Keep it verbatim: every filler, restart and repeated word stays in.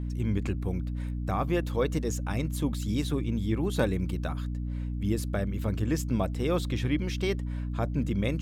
im Mittelpunkt. Da wird heute des Einzugs Jesu in Jerusalem gedacht. Wie es beim Evangelisten Matthäus geschrieben steht, hatten die Menschen